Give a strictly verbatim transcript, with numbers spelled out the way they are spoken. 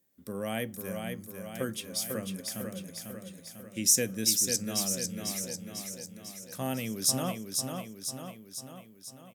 bribe them, bribe them purchase from the company. He said this was not unusual. Connie was not.